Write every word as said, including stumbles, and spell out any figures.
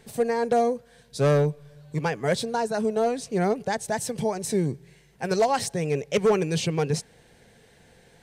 Fernando. So we might merchandise that, who knows, you know, that's, that's important too. And the last thing, and everyone in this room understands,